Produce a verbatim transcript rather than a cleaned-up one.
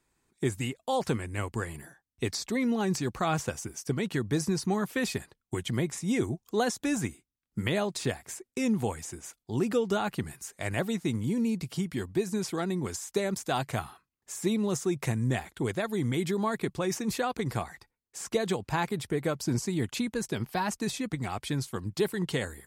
is the ultimate no-brainer. It streamlines your processes to make your business more efficient, which makes you less busy. Mail checks, invoices, legal documents, and everything you need to keep your business running with Stamps dot com. Seamlessly connect with every major marketplace and shopping cart. Schedule package pickups and see your cheapest and fastest shipping options from different carriers.